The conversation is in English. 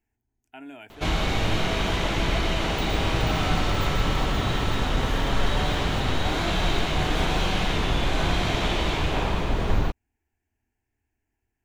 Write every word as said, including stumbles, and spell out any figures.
I don't know. I feel like